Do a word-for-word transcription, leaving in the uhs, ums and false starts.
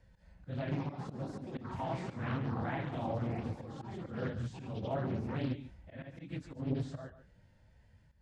Because I think most of us have been tossed around and ragdolled over the course of the just in the water with rain, and I think it's going to start